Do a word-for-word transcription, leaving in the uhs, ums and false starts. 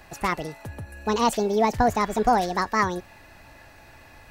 property when asking the U S Post Office employee about following